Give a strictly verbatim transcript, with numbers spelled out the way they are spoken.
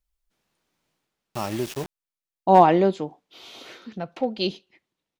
나 알려줘? 어, 알려줘. 나 포기.